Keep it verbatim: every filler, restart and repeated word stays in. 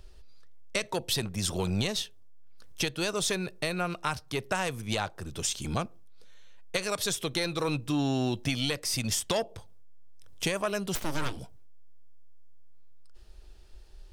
έκοψε τις γωνιές και του έδωσε έναν αρκετά ευδιάκριτο σχήμα. Έγραψε στο κέντρο του τη λέξη stop και έβαλε το στο δρόμο.